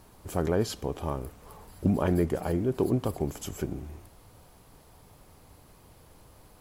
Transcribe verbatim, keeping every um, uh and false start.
Vergleichsportal, um eine geeignete Unterkunft zu finden.